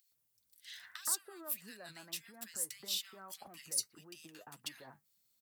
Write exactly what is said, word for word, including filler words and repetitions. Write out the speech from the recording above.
Aso Rock Villa na Nigerian presidential complex wey dey Abuja.